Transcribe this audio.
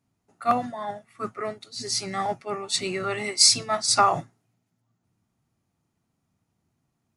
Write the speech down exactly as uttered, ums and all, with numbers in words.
Cao Mao fue pronto asesinado por los seguidores de Sima Zhao.